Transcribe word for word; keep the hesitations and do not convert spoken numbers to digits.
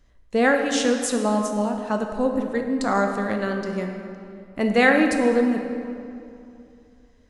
There he showed Sir Launcelot how the Pope had written to Arthur and unto him, and there he told him that